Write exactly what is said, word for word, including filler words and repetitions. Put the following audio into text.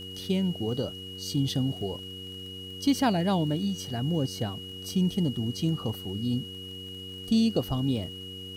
天国的新生活。接下来让我们一起来默想今天的读经和福音。第一个方面，